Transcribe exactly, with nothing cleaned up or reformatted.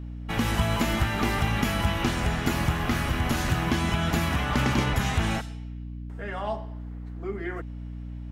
Hey all, Lou here with